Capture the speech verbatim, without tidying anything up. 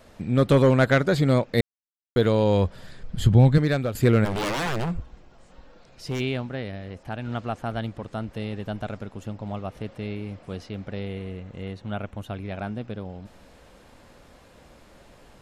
no todo una carta, sino... Eh, pero supongo que mirando al cielo en el día, ¿no? Sí, hombre, estar en una plaza tan importante, de tanta repercusión como Albacete, pues siempre es una responsabilidad grande, pero...